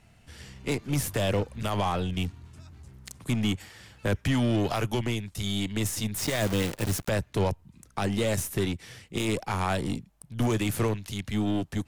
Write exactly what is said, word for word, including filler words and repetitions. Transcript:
e mistero Navalny. Quindi eh, più argomenti messi insieme rispetto a, agli esteri e ai due dei fronti più, più